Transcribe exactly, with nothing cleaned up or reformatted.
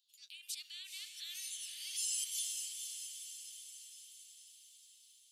Em sẽ báo đáp anh.